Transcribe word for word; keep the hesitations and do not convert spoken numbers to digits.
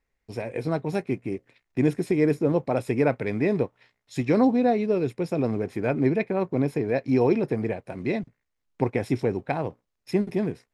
O sea, es una cosa que, que tienes que seguir estudiando para seguir aprendiendo. Si yo no hubiera ido después a la universidad, me hubiera quedado con esa idea y hoy lo tendría también, porque así fue educado. ¿Sí entiendes?